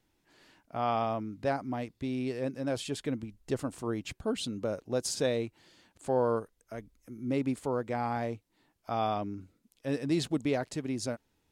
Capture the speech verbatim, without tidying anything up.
Um, that might be, and, and that's just going to be different for each person. But let's say for a, maybe for a guy, um, and, and these would be activities that